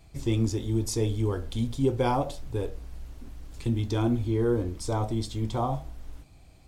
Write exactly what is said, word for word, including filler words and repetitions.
things that you would say you are geeky about that can be done here in Southeast Utah?